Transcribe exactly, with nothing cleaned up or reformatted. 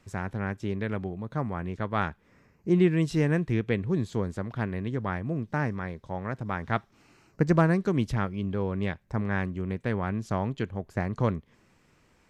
สาธารณจีนได้ระบุเมื่อค่ำวานนี้ครับว่าอินโดนีเซียนั้นถือเป็นหุ้นส่วนสำคัญในนโยบายมุ่งใต้ใหม่ของรัฐบาลครับปัจจุบันนั้นก็มีชาวอินโดเนี่ยทำงานอยู่ในไต้หวัน สองจุดหก แสนคน